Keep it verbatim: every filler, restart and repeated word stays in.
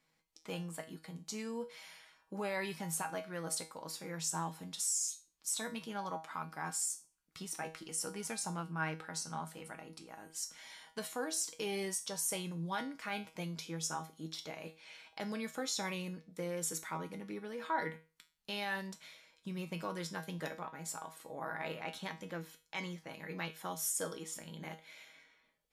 things that you can do where you can set like realistic goals for yourself and just start making a little progress piece by piece. So these are some of my personal favorite ideas. The first is just saying one kind thing to yourself each day. And when you're first starting, this is probably going to be really hard. And you may think, oh, there's nothing good about myself, or I, I can't think of anything, or you might feel silly saying it.